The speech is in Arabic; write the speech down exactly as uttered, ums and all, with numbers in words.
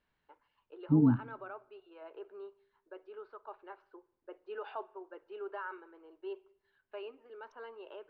اللي هو مم. انا بربي ابني، بديله ثقة في نفسه، بديله حب وبديله دعم من البيت، فينزل مثلا يقابل